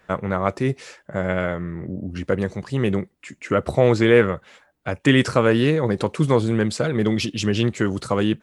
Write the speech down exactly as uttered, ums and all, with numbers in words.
Ah, on a raté, hem, ou ou j'ai pas bien compris, mais donc tu tu apprends aux élèves à télétravailler en étant tous dans une même salle, mais donc j'i j'imagine que vous travaillez